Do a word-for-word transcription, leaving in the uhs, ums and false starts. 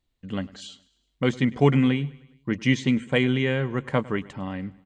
links. Most importantly, reducing failure recovery time